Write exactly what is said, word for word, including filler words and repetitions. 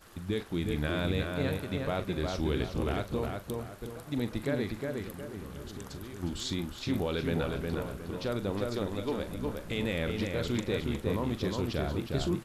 del Quirinale e anche di parte del suo elettorato. Dimenticare i russi ci vuole ben altro, cominciare da un'azione di governo energica sui temi economici e sociali e sul